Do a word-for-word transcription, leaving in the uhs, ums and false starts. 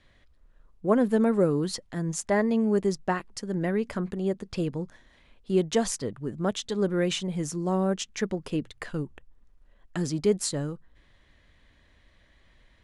One of them arose, and standing with his back to the merry company at the table, he adjusted with much deliberation his large triple-caped coat. As he did so,